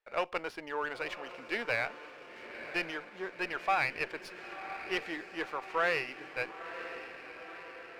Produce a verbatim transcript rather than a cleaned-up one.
openness in your organization where you can do that, then you're, you're then you're fine. If it's if you if you're afraid that